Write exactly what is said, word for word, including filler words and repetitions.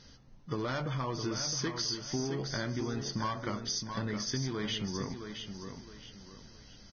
The lab houses six full ambulance mock-ups and a simulation room.